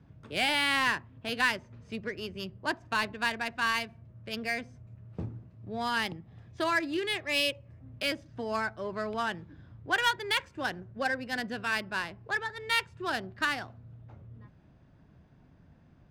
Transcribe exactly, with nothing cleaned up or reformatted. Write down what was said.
Yeah! Hey guys, super easy. What's five divided by five? Fingers? one. So our unit rate is four over one. What about the next one? What are we going to divide by? What about the next one, Kyle?